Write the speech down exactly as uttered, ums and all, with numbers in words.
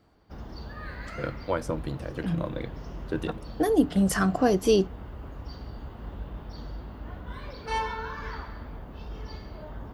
呃，外送平台就看到那个，嗯、就点。那你平常会自己？